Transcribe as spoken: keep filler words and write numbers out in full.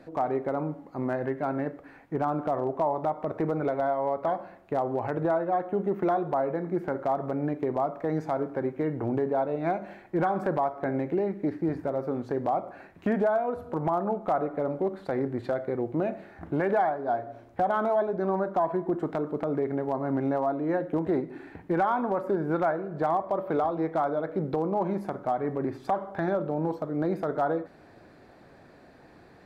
कार्यक्रम अमेरिका ने ईरान का रोका हुआ था, प्रतिबंध लगाया हुआ था, क्या वो हट जाएगा? क्योंकि फिलहाल बाइडेन की सरकार बनने के बाद कई सारे तरीके ढूंढे जा रहे हैं ईरान से बात करने के लिए, किसी तरह से उनसे बात की जाए और परमाणु कार्यक्रम को सही दिशा के रूप में ले जाया जाए। खैर आने वाले दिनों में काफ़ी कुछ उथल पुथल देखने को हमें मिलने वाली है, क्योंकि ईरान वर्सेस इजराइल, जहां पर फिलहाल ये कहा जा रहा है कि दोनों ही सरकारें बड़ी सख्त हैं और दोनों सर, नई सरकारें